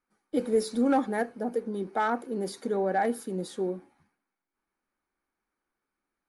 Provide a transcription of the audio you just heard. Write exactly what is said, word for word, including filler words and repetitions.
Ik wist doe noch net dat ik myn paad yn de skriuwerij fine soe.